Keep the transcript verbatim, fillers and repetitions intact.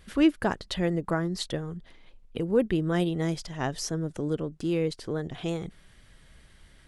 If we've got to turn the grindstone, it would be mighty nice to have some of the little dears to lend a hand.